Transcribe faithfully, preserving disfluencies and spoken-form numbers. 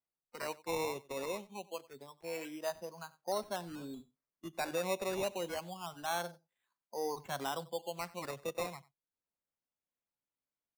creo que te dejo porque tengo que ir a hacer unas cosas y, y tal vez otro día podríamos hablar o charlar un poco más sobre este tema.